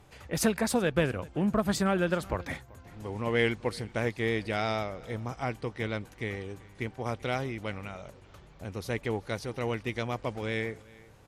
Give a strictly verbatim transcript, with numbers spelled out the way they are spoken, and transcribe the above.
Es el caso de Pedro, un profesional del transporte. Uno ve el porcentaje que ya es más alto que, la, que tiempos atrás y bueno, nada. Entonces hay que buscarse otra vueltica más para poder